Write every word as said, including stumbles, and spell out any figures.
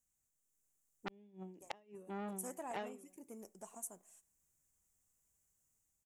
إمم، يعني أيوه، هتسيطر على دماغي إمم. فكرة إن ده حصل.